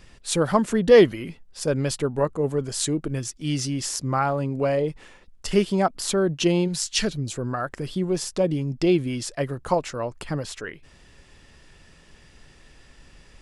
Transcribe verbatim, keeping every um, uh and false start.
"Sir Humphrey Davy," said Mister Brooke over the soup in his easy, smiling way, taking up Sir James Chetham's remark that he was studying Davy's agricultural chemistry.